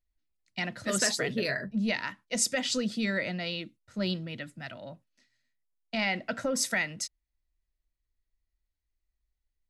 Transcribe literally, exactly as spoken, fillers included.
and a close especially friend. Here. Yeah, especially here in a plane made of metal. And a close friend.